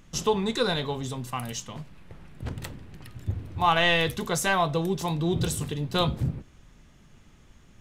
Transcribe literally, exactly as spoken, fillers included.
Що никъде не го виждам това нещо? Мале, тук сега да лутвам до утре сутринта.